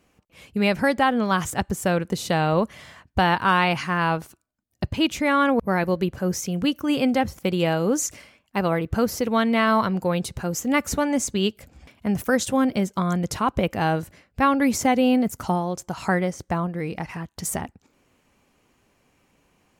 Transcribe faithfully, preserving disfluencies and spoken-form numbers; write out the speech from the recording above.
You may have heard that in the last episode of the show, but I have a Patreon where I will be posting weekly in-depth videos. I've already posted one now. I'm going to post the next one this week. And the first one is on the topic of boundary setting. It's called The Hardest Boundary I've Had to Set.